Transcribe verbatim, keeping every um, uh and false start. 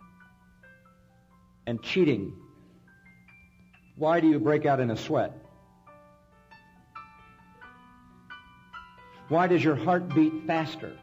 and cheating. Why do you break out in a sweat? Why does your heart beat faster?